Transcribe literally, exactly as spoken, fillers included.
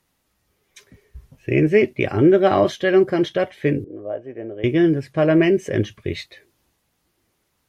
Sehen Sie, die andere Ausstellung kann stattfinden, weil sie den Regeln des Parlaments entspricht.